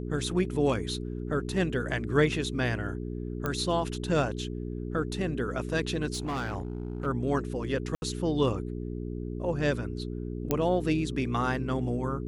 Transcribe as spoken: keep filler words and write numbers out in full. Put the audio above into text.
Her sweet voice, her tender and gracious manner, her soft touch, her tender, affectionate smile, her mournful yet trustful look. O heavens, would all these be mine no more?